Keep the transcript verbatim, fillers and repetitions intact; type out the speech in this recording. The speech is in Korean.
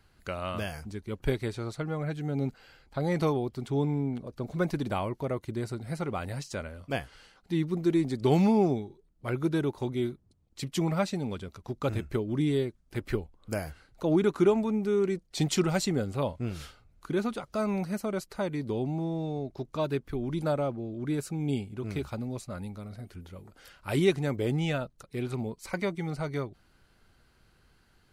네. 이제 옆에 계셔서 설명을 해주면은 당연히 더 어떤 좋은 어떤 코멘트들이 나올 거라고 기대해서 해설을 많이 하시잖아요. 네. 근데 이분들이 이제 너무 말 그대로 거기에 집중을 하시는 거죠. 그러니까 국가 음. 대표, 우리의 대표. 네. 그러니까 오히려 그런 분들이 진출을 하시면서 음. 그래서 약간 해설의 스타일이 너무 국가대표, 우리나라, 뭐, 우리의 승리, 이렇게 음. 가는 것은 아닌가 하는 생각이 들더라고요. 아예 그냥 매니아, 예를 들어서 뭐, 사격이면 사격.